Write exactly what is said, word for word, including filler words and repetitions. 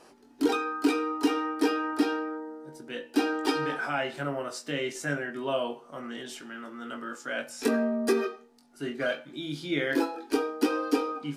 That's a bit, a bit high. You kind of want to stay centered low on the instrument, on the number of frets. So you've got E here, E